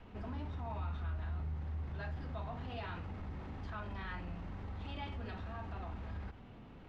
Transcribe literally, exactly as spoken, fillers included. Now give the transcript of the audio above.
มันก็ไม่พอค่ะแล้วแล้วคือปอก็พยายามทำงานให้ได้คุณภาพตลอดนะ